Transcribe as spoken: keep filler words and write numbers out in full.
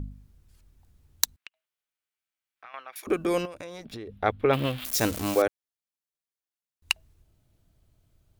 Awonafo dodow no enyi gye apla ho sen mbɔ.